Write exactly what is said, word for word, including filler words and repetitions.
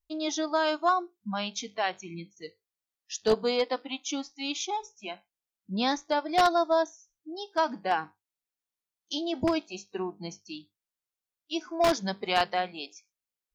И не желаю вам, мои читательницы, чтобы это предчувствие счастья не оставляло вас никогда. И не бойтесь трудностей. Их можно преодолеть.